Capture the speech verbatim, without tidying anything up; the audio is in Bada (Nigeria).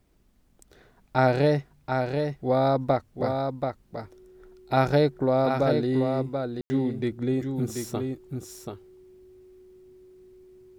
Are are wabak wabak ba are kloa bali ju degli ensa